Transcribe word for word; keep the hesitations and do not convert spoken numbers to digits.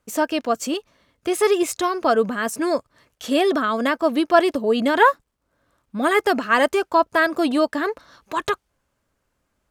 सकेपछि त्यसरी स्टम्पहरू भाँच्नु खेल भावनाको विपरीत होइन र? मलाई त भारतीय कप्तानको यो काम पटक्कै मन परेन।